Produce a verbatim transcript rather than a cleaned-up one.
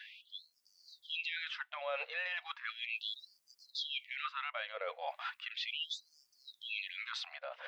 현장에 출동한 일일구 대원도 변호사를 발견하고 김씨를 남겼습니다.